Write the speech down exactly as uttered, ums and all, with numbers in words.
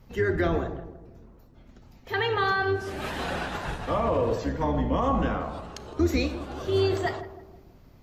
You're going. Coming, Mom. Oh, so you're calling me Mom now. Who's he? He's